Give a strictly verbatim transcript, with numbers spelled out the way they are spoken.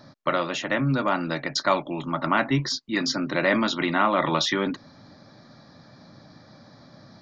Però deixarem de banda aquests càlculs matemàtics i ens centrarem a esbrinar la relació entre